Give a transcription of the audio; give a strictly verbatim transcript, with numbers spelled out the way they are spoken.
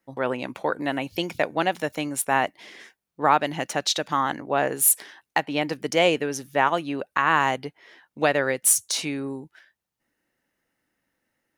really important. And I think that one of the things that Robin had touched upon was, at the end of the day, those value add, whether it's to